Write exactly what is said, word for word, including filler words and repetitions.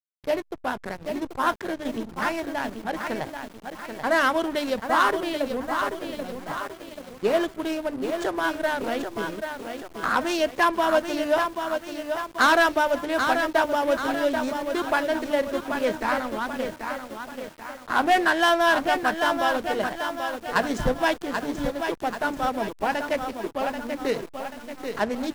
எடுத்து பார்க்கிறாங்க. எடுத்து பார்க்கிறது நீ மாயம்தான், மறுக்கல ஆனா அவருடைய பார்வையில ஏழுக்குடையவன் நீச்சமாகிறார். அவன் எட்டாம் பாவத்திலேயோ ஆறாம் பாவத்திலேயோ பன்னெண்டாம் பாவத்திலேயோ இருந்து பன்னெண்டுல இருக்கக்கூடிய ஸ்தானம் வாங்க. அவன் நல்லாதான் இருக்கான் பத்தாம் பாவத்துல. அது செவ்வாய்க்கு அது செவ்வாய் பத்தாம் பாவம் வடக்கட்டுக்கு வடக்கட்டு அது நீச்ச